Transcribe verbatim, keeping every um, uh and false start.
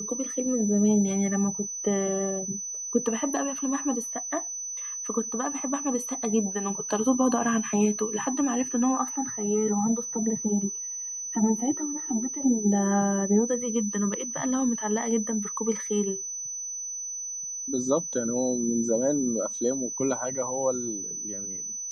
ركوب الخيل من زمان، يعني لمّا كنت كنت باحب أوي أفلام أحمد السقا، فكنت بقى باحب أحمد السقا جدًا، وكنت على طول باقعد أقرا عن حياته، لحد ما عرفت إن هو أصلًا خيّال وعنده اسطبل خيل، فمن ساعتها وأنا حبيت ال الرياضة دي جدًا، وبقيت بقى اللي هو متعلقة جدًا بركوب الخيل. بالظبط، يعني هو من زمان أفلامه وكل حاجة هو ال... يعني